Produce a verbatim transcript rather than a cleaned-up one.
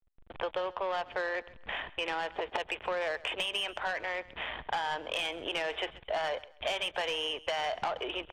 the local effort. You know, as I said before, our Canadian partners, um, and, you know, just uh, anybody that, uh,